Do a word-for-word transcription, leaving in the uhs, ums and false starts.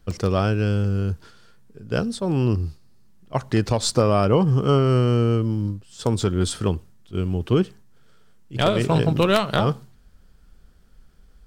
Alt det der, det er en sånn artig tast det der også. Sannsynligvis frontmotor. Ikke ja, frontmotor, ja. ja. ja.